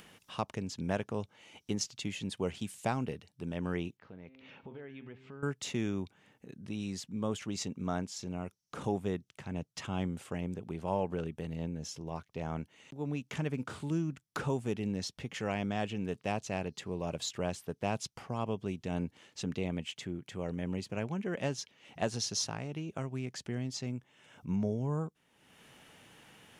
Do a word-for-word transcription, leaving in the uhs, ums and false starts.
Hopkins Medical Institutions, where he founded the Memory Clinic. Well, Barry, you refer to these most recent months in our COVID kind of time frame that we've all really been in, this lockdown. When we kind of include COVID in this picture, I imagine that that's added to a lot of stress, that that's probably done some damage to, to our memories. But I wonder, as as a society, are we experiencing more